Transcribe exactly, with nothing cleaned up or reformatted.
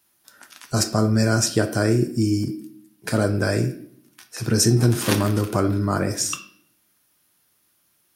Las palmeras yatay y caranday se presentan formando palmares.